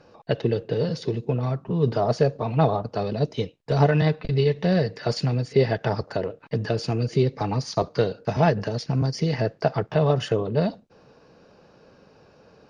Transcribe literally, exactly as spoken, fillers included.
ඇතුළත සුළි කුණාටු දහසක් පමණ වාර්තා වෙලා තියෙනවා. උදාහරණයක් විදිහට එක්දහස් නවසිය හැට හතර, එක්දහස් නවසිය පනස් හත සහ එක්දහස් නවසිය හැත්තෑ අට වර්ෂවල